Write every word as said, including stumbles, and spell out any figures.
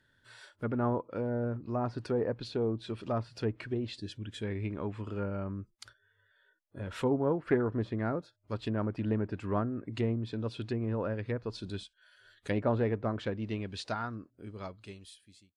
We hebben nou uh, de laatste twee episodes, of de laatste twee kwestes moet ik zeggen, ging over um, uh, FOMO, Fear of Missing Out. Wat je nou met die limited run games en dat soort dingen heel erg hebt. Dat ze dus, kan je kan zeggen, dankzij die dingen bestaan überhaupt games fysiek.